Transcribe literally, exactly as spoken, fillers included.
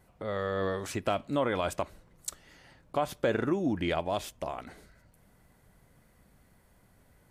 öö, sitä norjalaista Kasper Ruudia vastaan.